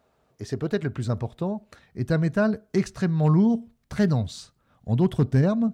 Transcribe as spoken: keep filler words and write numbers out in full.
et c'est peut-être le plus important, est un métal extrêmement lourd, très dense. En d'autres termes,